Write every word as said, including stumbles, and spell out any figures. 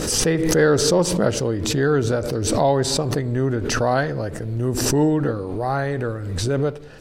State Fair is so special each year is that there's always something new to try, like a new food or a ride or an exhibit